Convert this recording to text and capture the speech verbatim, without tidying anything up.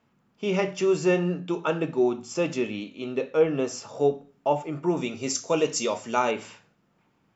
He had chosen to undergo surgery in the earnest hope of improving his quality of life.